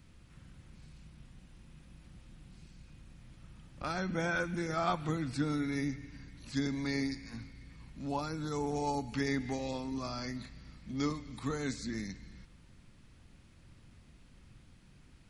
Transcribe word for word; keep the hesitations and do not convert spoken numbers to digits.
I've had the opportunity to meet wonderful people like Luke Christie.